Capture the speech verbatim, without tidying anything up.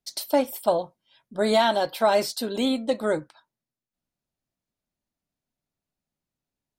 Faithful, Brianna tries to lead the group.